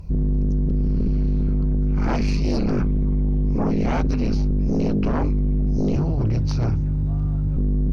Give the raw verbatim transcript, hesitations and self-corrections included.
Афина, мой адрес не дом, не улица.